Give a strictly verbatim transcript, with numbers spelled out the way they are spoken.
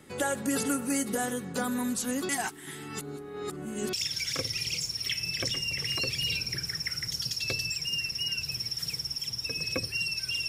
Так без любви дарит дамам цветы.